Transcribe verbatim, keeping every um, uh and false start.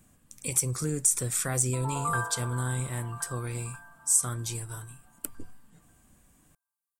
It includes the Frazioni of Gemini and Torre San Giovanni.